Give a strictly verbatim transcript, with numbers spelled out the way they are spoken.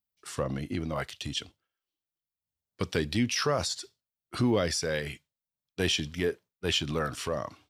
from me, even though I could teach them. But they do trust who I say they should get, they should learn from.